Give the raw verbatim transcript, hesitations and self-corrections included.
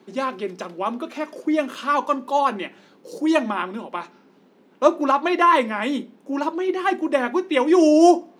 ยากเย็นจังวะมันก็แค่เคลี้ยงข้าวก้อนๆเนี่ยเคลี้ยงมามึงนึกออกปะแล้วกูรับไม่ได้ไงกูรับไม่ได้กูแดกก๋วยเตี๋ยวอยู่